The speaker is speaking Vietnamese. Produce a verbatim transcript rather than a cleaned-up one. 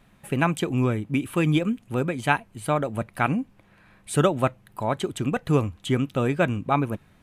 phẩy năm triệu người bị phơi nhiễm với bệnh dại do động vật cắn. Số động vật có triệu chứng bất thường chiếm tới gần ba mươi phần trăm.